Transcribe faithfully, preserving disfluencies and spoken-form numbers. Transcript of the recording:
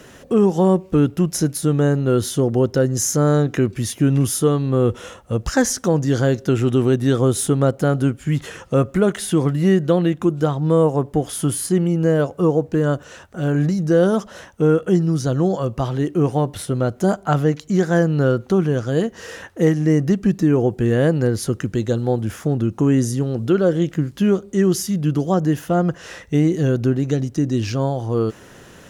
Europe euh, toute cette semaine euh, sur Bretagne cinq, euh, puisque nous sommes euh, euh, presque en direct, je devrais dire, euh, ce matin depuis euh, Ploc-sur-Lier dans les Côtes-d'Armor pour ce séminaire européen euh, leader. Euh, et nous allons euh, parler Europe ce matin avec Irène Tolleret. Elle est députée européenne, elle s'occupe également du Fonds de cohésion de l'agriculture et aussi du droit des femmes et euh, de l'égalité des genres. Euh,